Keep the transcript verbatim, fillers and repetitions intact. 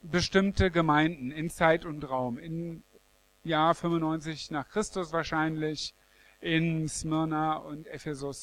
bestimmte Gemeinden in Zeit und Raum. Im Jahr fünfundneunzig nach Christus wahrscheinlich in Smyrna und Ephesus